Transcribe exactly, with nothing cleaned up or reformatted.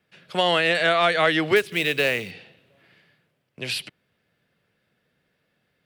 Come on, are, are you with me today? There's